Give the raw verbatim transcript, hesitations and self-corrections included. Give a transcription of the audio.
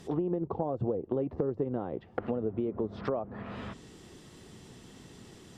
Lehman Causeway, late Thursday night. One of the vehicles struck